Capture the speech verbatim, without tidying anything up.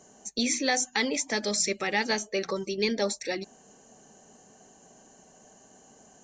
islas han estado separadas del continente australiano.